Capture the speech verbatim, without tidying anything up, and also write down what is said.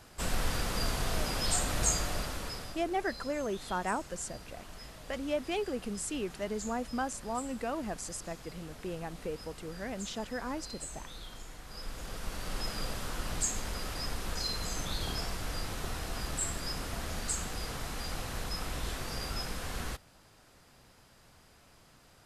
He had never clearly thought out the subject, but he had vaguely conceived that his wife must long ago have suspected him of being unfaithful to her and shut her eyes to the fact.